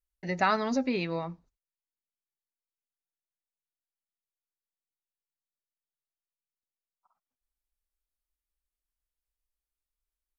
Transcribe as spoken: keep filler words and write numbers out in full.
D'età non lo sapevo.